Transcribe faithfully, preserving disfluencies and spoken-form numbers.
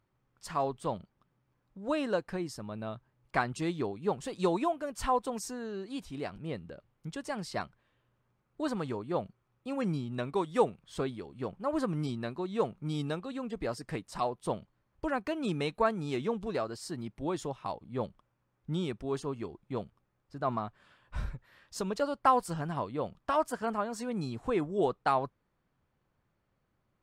操纵，为了可以什么呢？感觉有用，所以有用跟操纵是一体两面的。你就这样想，为什么有用？因为你能够用，所以有用。那为什么你能够用？你能够用就表示可以操纵，不然跟你没关，你也用不了的事，你不会说好用，你也不会说有用，知道吗？什么叫做刀子很好用？刀子很好用是因为你会握刀，